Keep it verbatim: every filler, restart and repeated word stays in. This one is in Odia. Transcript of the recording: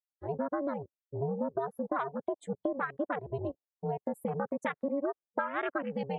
ବାବା ନାଇଁ ମୁଁ ମୋ ବସ୍ ଙ୍କୁ ଆଉ ଗୋଟେ ଛୁଟି ମାଗି ପାରିବିନି ହୁଏତ ସେ ମତେ ଚାକିରିରୁ ବାହାର କରିଦେବେ।